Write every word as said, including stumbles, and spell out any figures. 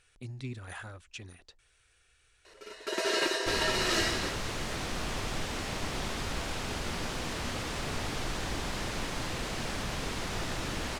Indeed I have, Jeanette.